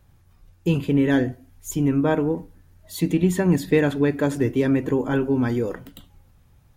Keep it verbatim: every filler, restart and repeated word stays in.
En general, sin embargo, se utilizan esferas huecas de diámetro algo mayor.